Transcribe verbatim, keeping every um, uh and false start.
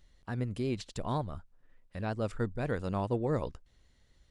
I'm engaged to Alma, and I love her better than all the world.